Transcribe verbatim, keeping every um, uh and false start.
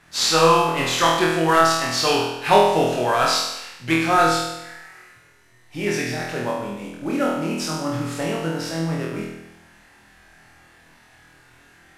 so instructive for us and so helpful for us because he is exactly what we need. We don't need someone who failed in the same way that we